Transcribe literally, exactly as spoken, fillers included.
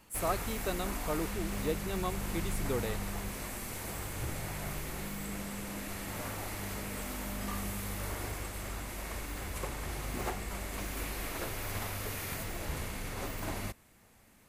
ಸಾಕೀತನಂ ಕಳುಹು ಯಜ್ಞಮಂ ಹಿಡಿಸಿದೊಡೆ.